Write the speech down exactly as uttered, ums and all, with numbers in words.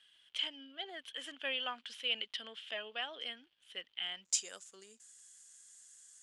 Ten minutes isn't very long to say an eternal farewell in, said Anne tearfully.